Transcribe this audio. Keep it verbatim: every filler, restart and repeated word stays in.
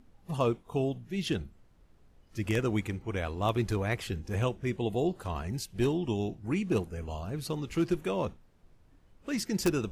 of hope called vision. Together we can put our love into action to help people of all kinds build or rebuild their lives on the truth of God. Please consider the